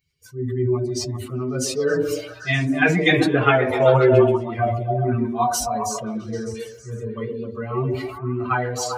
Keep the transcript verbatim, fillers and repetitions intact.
three green ones you see in front of us here. And as you get into the higher quality ones, we have the aluminum oxides down here, with the white and the brown. And the higher